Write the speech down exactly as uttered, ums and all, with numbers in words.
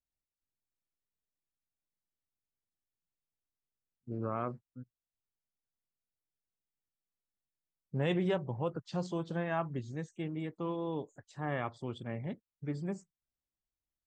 आप नहीं भैया, बहुत अच्छा सोच रहे हैं आप बिजनेस के लिए, तो अच्छा है आप सोच रहे हैं बिजनेस।